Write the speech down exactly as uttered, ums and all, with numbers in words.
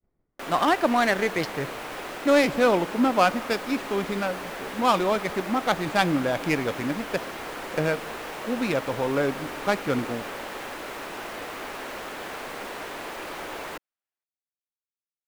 No aikamoinen rypistys. No ei se ollut, kun mä vaan sitten istuin siinä, mä olin oikeasti, makasin sängyllä ja kirjoitin. Ja sitten äh, kuvia tuohon löytyi, kaikki on niinku...